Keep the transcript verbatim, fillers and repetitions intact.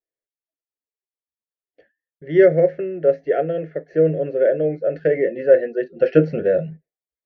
Wir hoffen, dass die anderen Fraktionen unsere Änderungsanträge in dieser Hinsicht unterstützen werden.